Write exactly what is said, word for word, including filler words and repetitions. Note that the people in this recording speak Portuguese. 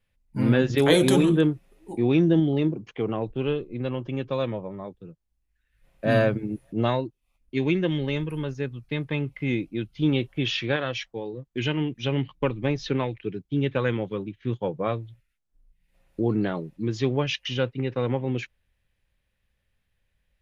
Hum. Mas eu, Aí o teu. eu nu- ainda, eu ainda me lembro, porque eu na altura ainda não tinha telemóvel na altura. Hum. Ahm, na al- eu ainda me lembro, mas é do tempo em que eu tinha que chegar à escola. Eu já não, já não me recordo bem se eu na altura tinha telemóvel e fui roubado ou não. Mas eu acho que já tinha telemóvel, mas